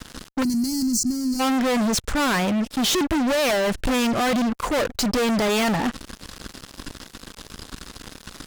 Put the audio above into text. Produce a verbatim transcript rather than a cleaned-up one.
When a man is no longer in his prime, he should beware of paying ardent court to Dame Diana.